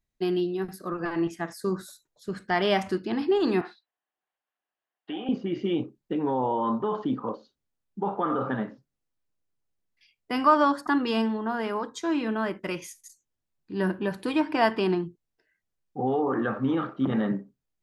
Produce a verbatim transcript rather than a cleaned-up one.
de niños organizar sus, sus tareas. ¿Tú tienes niños? Sí, sí, sí, tengo dos hijos. ¿Vos cuántos tenés? Tengo dos también, uno de ocho y uno de tres. ¿Los, los tuyos qué edad tienen? Oh, los míos tienen